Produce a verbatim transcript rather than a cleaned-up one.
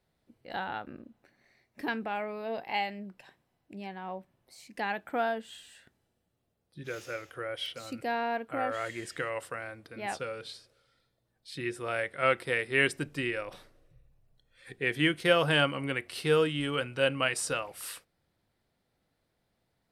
um, Kanbaru, and, you know, she got a crush. She does have a crush on she got a crush. Aragi's girlfriend, and yep. so she's like, okay, here's the deal. If you kill him, I'm going to kill you and then myself.